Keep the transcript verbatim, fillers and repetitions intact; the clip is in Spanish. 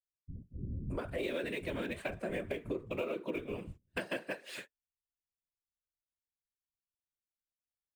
Ahí va a tener que manejar también para incorporar al currículum.